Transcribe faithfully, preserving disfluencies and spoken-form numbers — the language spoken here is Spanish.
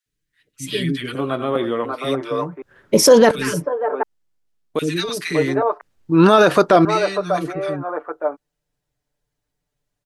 Sí, Integrar una nueva ideología, ¿no? eso es verdad. Pues, pues digamos que no le fue tan bien, no le fue tan